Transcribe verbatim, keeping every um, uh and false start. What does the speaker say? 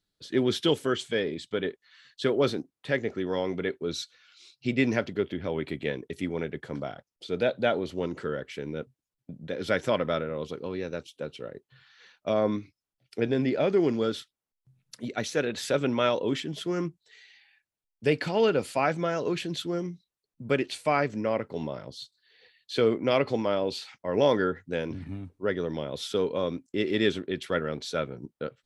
it was still first phase, but it, so it wasn't technically wrong, but it was, he didn't have to go through Hell Week again if he wanted to come back. So that, that was one correction that, that as I thought about it, I was like, oh yeah, that's, that's right. Um, and then the other one was, I said a seven mile ocean swim. They call it a five mile ocean swim, but it's five nautical miles. So nautical miles are longer than mm-hmm. regular miles. So um, it, it is, it's right around seven, uh,